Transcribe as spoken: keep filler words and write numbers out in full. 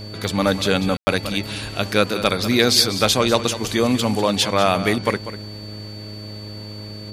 que es manegen per aquí aquests darrers dies. D'això i d'altres qüestions en volem xerrar amb ell per